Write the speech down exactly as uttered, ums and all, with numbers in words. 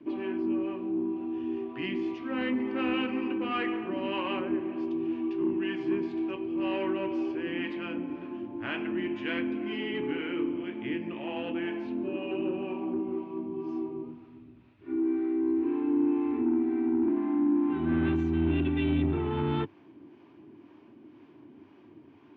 Be strengthened by Christ to resist the power of Satan and reject evil in all its forms.